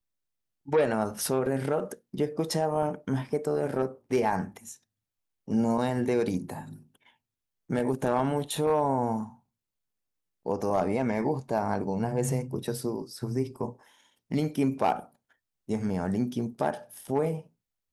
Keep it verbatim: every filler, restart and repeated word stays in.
Bueno, sobre el rock, yo escuchaba más que todo el rock de antes, no el de ahorita. Me gustaba mucho, o todavía me gusta, algunas veces escucho su- sus discos, Linkin Park. Dios mío, Linkin Park fue